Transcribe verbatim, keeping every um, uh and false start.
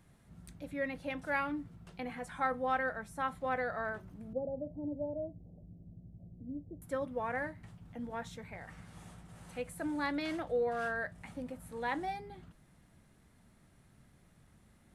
if you're in a campground and it has hard water or soft water or whatever kind of water, use distilled water and wash your hair. Take some lemon, or I think it's lemon